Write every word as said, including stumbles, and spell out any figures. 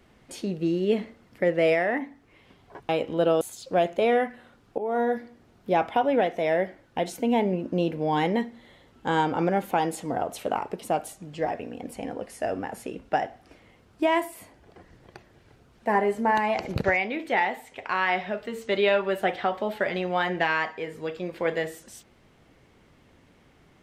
T V for there. Right, little right there, or yeah, probably right there. I just think I need one. Um, I'm gonna find somewhere else for that because that's driving me insane. It looks so messy, but yes, that is my brand new desk. I hope this video was like helpful for anyone that is looking for this